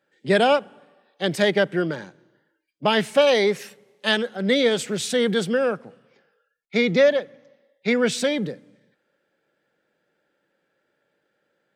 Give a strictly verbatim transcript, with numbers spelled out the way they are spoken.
Get up and take up your mat. By faith, Aeneas received his miracle. He did it. He received it.